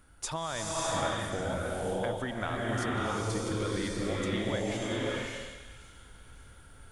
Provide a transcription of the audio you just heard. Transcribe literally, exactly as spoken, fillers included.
Time, therefore, every man was at liberty to believe what he wished.